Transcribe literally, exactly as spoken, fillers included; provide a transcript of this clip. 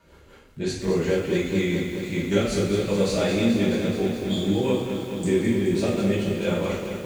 desse projeto aí que, que graças a Deus estava saindo, e daqui a pouco pulou, devido exatamente ao terra abaixo.